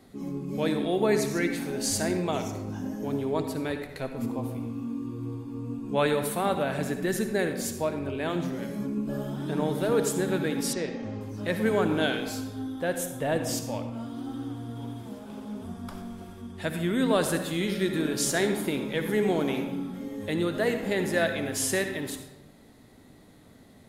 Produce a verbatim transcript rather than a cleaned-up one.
Why you always reach for the same mug when you want to make a cup of coffee. Why your father has a designated spot in the lounge room, and although it's never been said, everyone knows that's Dad's spot. Have you realized that you usually do the same thing every morning and your day pans out in a set and